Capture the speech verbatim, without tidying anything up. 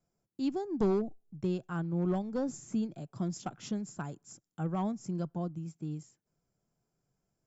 Even though they are no longer seen at construction sites around Singapore these days.